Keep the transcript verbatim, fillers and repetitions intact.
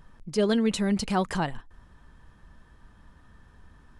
Dylan returned to Calcutta.